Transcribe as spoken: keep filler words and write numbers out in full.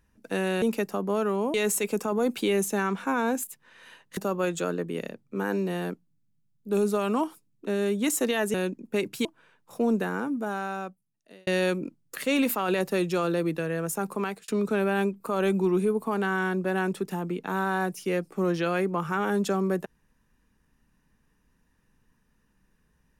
این کتابا رو یه سه کتابای پی اس هم هست. کتابای جالبیه. من دو هزار و نه یه سری از پی خوندم و خیلی فعالیت‌های جالبی داره. مثلا کمکشون میکنه برن کار گروهی بکنن، برن تو طبیعت، یه پروژه‌هایی با هم انجام بدن.